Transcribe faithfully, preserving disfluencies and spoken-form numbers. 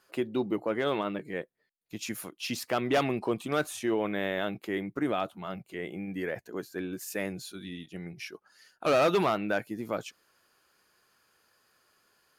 qualche dubbio, qualche domanda che, che ci, ci scambiamo in continuazione anche in privato ma anche in diretta. Questo è il senso di Gaming Show. Allora, la domanda che ti faccio: